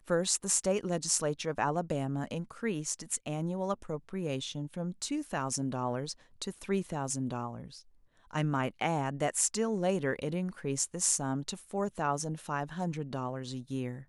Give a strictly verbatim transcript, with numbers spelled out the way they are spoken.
First, the state legislature of Alabama increased its annual appropriation from two thousand dollars to three thousand dollars. I might add that still later it increased this sum to four thousand five hundred dollars a year.